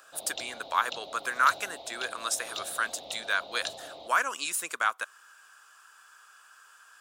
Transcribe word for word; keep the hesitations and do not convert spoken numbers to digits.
to be in the Bible, but they're not going to do it unless they have a friend to do that with. Why don't you think about that?